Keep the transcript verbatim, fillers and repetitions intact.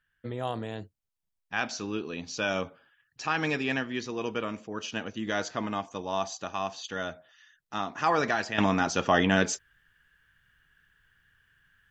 Me on, man. Absolutely. So timing of the interview is a little bit unfortunate with you guys coming off the loss to Hofstra. Um, how are the guys handling that so far? You know, it's